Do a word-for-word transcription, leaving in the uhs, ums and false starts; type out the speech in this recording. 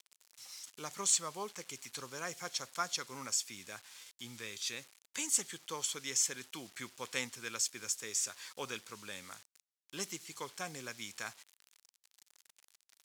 La prossima volta che ti troverai faccia a faccia con una sfida, invece, pensa piuttosto di essere tu più potente della sfida stessa o del problema. Le difficoltà nella vita